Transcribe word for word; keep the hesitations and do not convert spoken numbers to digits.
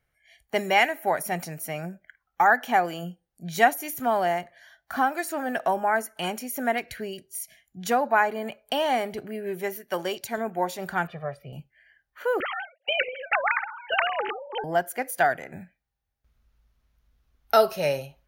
The Manafort sentencing, R. Kelly, Jussie Smollett, Congresswoman Omar's anti-Semitic tweets, Joe Biden, and we revisit the late-term abortion controversy. Whew. Let's get started. Okay,